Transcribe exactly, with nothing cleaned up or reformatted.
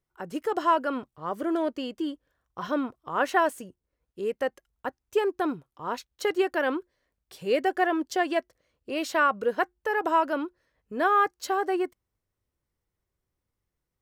अधिकभागम् आवृणोतीति अहम् आशासि। एतत् अत्यन्तम् आश्चर्यकरं खेदकरं च यत् एषा बृहत्तरभागं न आच्छादयति।